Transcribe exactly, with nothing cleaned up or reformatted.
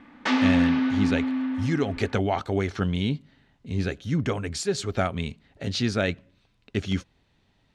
And he's like, you don't get to walk away from me. And he's like, you don't exist without me. And she's like, if you